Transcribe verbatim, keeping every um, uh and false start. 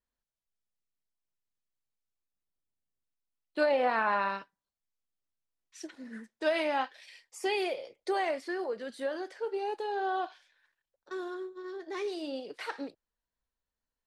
对呀，是对呀，所以对，所以我就觉得特别的，嗯，难以看